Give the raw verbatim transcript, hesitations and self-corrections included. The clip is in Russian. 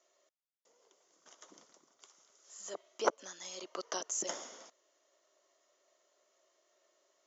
запятнанная репутация